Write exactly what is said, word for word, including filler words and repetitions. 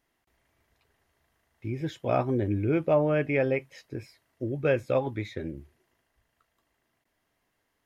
Diese sprachen den Löbauer Dialekt des Obersorbischen.